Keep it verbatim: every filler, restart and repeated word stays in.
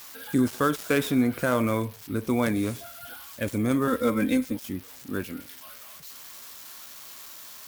He was first stationed in Kauno, Lithuania, as a member of an infantry regiment.